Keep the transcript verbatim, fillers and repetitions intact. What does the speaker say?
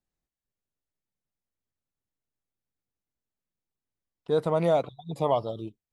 كده تمانية تمانية سبعة تقريبا.